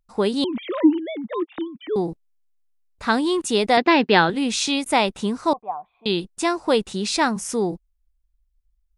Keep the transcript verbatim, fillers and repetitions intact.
回应。唐英杰的代表律师在庭后表示将会提上诉。